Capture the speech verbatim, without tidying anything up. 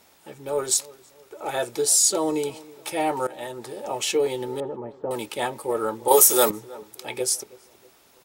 I've noticed I have this Sony camera, and I'll show you in a minute my Sony camcorder, and both of them, I guess the